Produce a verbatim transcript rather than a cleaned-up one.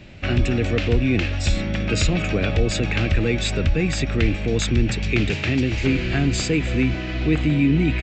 and deliverable units. The software also calculates the basic reinforcement independently and safely with the unique